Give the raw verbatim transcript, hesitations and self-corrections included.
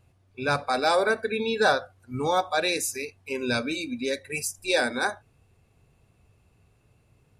La palabra Trinidad no aparece en la Biblia cristiana.